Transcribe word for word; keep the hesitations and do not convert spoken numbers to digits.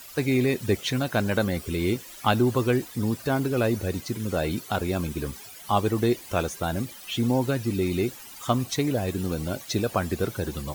കർണാടകയിലെ ദക്ഷിണ കന്നഡ മേഖലയെ അലൂപകൾ നൂറ്റാണ്ടുകളായി ഭരിച്ചിരുന്നതായി അറിയാമെങ്കിലും അവരുടെ തലസ്ഥാനം ഷിമോഗ ജില്ലയിലെ ഹംഛയിലായിരുന്നുവെന്ന് ചില പണ്ഡിതർ കരുതുന്നു.